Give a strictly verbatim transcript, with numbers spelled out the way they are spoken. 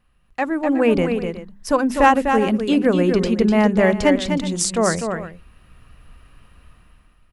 Everyone, Everyone waited, waited, so emphatically, so emphatically and eagerly, and eagerly did he demand their attention to his story. story.